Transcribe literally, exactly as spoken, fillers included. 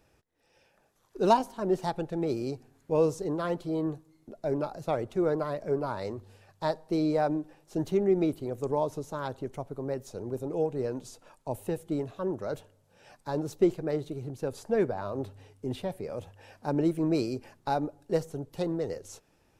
The last time this happened to me was in nineteen oh nine, sorry, two thousand nine at the um, centenary meeting of the Royal Society of Tropical Medicine with an audience of fifteen hundred, and the speaker managed to get himself snowbound in Sheffield, um, leaving me um, less than ten minutes.